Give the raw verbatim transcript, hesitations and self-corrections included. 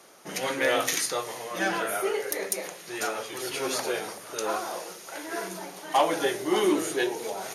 One man yeah. can stop a whole yeah. yeah. The, uh, interesting. The, how would they move it?